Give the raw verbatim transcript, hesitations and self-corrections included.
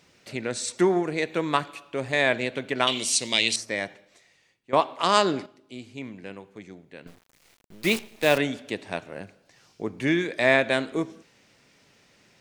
till storhet och makt och härlighet och glans och majestät. Ja, allt i himlen och på jorden. Ditt är riket, Herre, och du är den upp